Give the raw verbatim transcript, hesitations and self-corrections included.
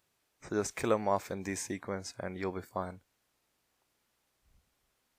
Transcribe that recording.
So just kill them off in this sequence and you'll be fine.